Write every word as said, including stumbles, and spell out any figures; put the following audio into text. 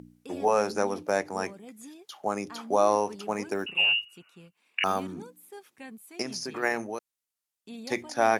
It was, that was back in, like, twenty twelve, twenty thirteen. Um, Instagram, what TikTok